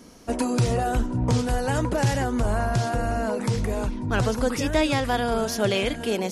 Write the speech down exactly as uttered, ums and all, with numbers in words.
Bueno, pues Conchita y Álvaro Soler, que en